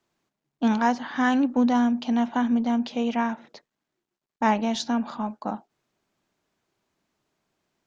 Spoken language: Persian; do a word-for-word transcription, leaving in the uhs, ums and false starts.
اینقدر هنگ بودم که نفهمیدم کی رفت. برگشتم خوابگاه.